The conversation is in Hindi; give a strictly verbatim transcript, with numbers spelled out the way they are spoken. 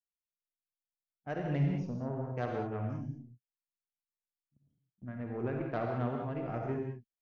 अरे नहीं, सुनो मैं क्या बोल रहा हूँ। मैंने बोला कि टाबू नाबू तुम्हारी आखिरी